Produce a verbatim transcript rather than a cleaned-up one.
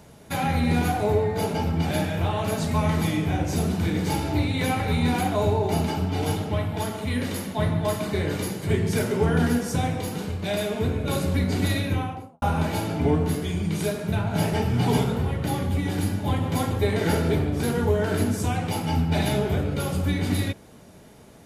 Pigs everywhere in sight, and when those pigs get outside, pork beans at night. With a point, point here, point, point there, pigs everywhere in sight, and when those pigs get